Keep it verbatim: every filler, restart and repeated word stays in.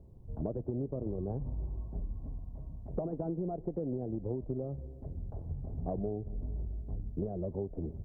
मते चिन्हि पारुनो ना तमे गांधी मार्केट निया लिभौथिल आ मु निया लगौथिली